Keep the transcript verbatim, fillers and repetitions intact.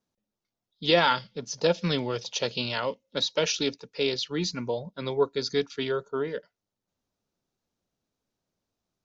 Yeah, it's definitely worth checking out, especially if the pay is reasonable and the work is good for your career.